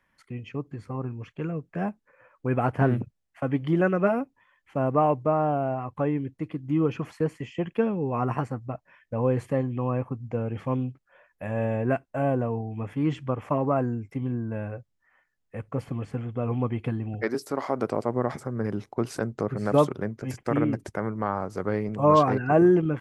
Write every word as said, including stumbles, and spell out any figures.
سكرين شوت، يصور المشكله وبتاع ويبعتها لنا. مم. فبتجي لي انا بقى، فبقعد بقى اقيم التيكت دي واشوف سياسه الشركه، وعلى حسب بقى لو هو يستاهل ان هو ياخد ريفند، آه لا، لو مفيش برفعه بقى للتيم الكاستمر سيرفيس بقى اللي هم بيكلموه. هي دي الصراحة ده تعتبر أحسن من الكول سنتر نفسه، بالظبط اللي أنت تضطر إنك بكتير. تتعامل مع زباين اه على ومشاكل. الاقل